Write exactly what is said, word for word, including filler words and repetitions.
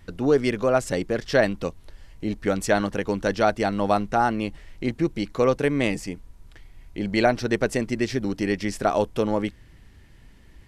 due virgola sei per cento. Il più anziano tra i contagiati ha novanta anni, il più piccolo tre mesi. Il bilancio dei pazienti deceduti registra otto nuovi